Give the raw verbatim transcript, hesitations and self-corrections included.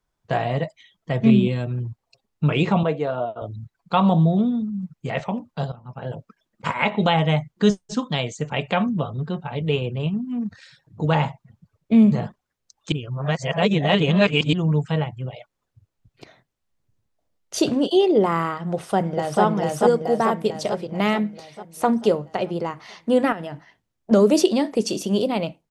tệ đấy. Tại Ừ. vì ừm, Mỹ không bao giờ có mong muốn giải phóng, ờ, không phải là thả Cuba ra, cứ suốt ngày sẽ phải cấm vận, cứ phải đè nén Cuba. Ừ. Dạ. Chuyện mà nó sẽ tới gì đó liền, chỉ luôn luôn phải làm như vậy. Chị nghĩ là một phần là do ngày xưa Cuba viện trợ Việt Nam, xong kiểu tại vì là như nào nhỉ? Đối với chị nhá thì chị chỉ nghĩ này này.